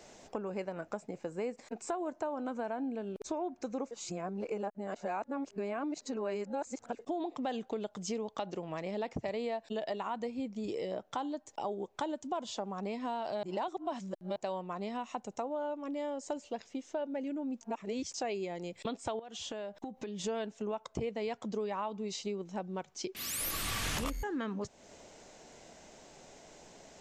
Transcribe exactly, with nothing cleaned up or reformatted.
قلوا هذا نقصني في الزايز. نتصور توا نظرا لصعوبة الظروف الشيعة عامل نعمل مش الوايد هو من قبل الكل قدير وقدروا معناها الأكثرية العادة هذه قلت أو قلت برشا معناها الأغبى توا معناها حتى توا معناها سلسلة خفيفة مليون ومئة بحريش شيء يعني ما نتصورش كوبل جون في الوقت هذا يقدروا يعاودوا يشريوا ذهب مرتين.